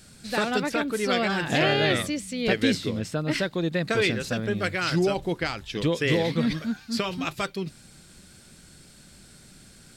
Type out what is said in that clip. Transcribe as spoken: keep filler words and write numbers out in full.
fatto un sacco di vacanze, eh, eh, sì, sì, tantissimo, è stato un sacco di tempo. Capito, senza sempre in vacanza. Gioco calcio, Gio- sì. Gioco. Insomma, ha fatto un